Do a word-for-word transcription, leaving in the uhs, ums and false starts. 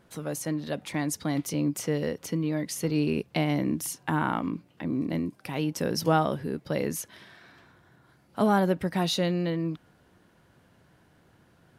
of us ended up transplanting to, to New York City, and um, I mean, and Kaito as well, who plays a lot of the percussion and